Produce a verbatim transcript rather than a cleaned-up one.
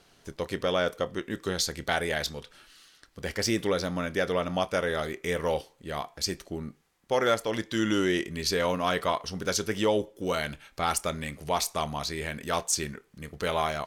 toki pelaajat, jotka ykkösessäkin pärjäisi, mutta, mutta ehkä siinä tulee semmoinen tietynlainen materiaaliero, ja sitten kun Porilaiset oli tylyi, niin se on aika, sun pitäisi jotenkin joukkueen päästä niin kuin vastaamaan siihen Jatsin niin kuin pelaaja